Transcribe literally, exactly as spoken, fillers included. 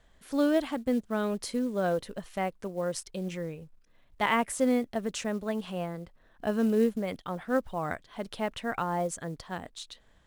Fluid had been thrown too low to effect the worst injury. The accident of a trembling hand, of a movement on her part, had kept her eyes untouched.